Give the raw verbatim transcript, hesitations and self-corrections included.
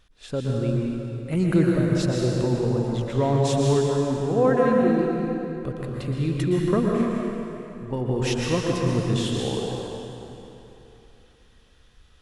Suddenly, angered by the sight of Bobo and his drawn sword, he roared angrily, but continued to approach. Bobo struck at him with his sword.